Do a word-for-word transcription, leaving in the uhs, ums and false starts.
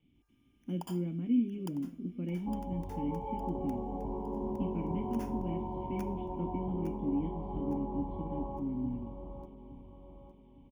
El programari lliure ofereix una transparència total i permet als governs fer llurs pròpies auditories de seguretat sobre el programari.